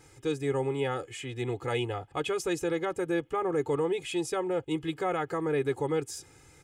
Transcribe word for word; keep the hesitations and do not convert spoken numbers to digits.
din România și din Ucraina. Aceasta este legată de planul economic și înseamnă implicarea Camerei de Comerț